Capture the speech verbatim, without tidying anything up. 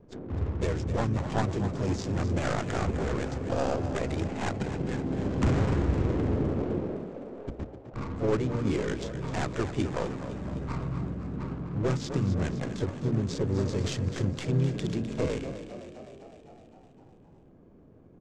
There's one haunted place in America where it's already happened. Forty years after people, rusting remnants of human civilization continue to decay.